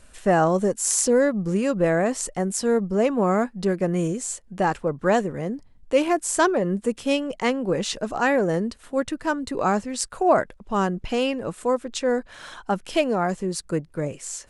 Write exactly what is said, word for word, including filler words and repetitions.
fell that Sir Bleoberis and Sir Blamor Durganis, that were brethren, they had summoned the King Anguish of Ireland for to come to Arthur's court upon pain of forfeiture of King Arthur's good grace.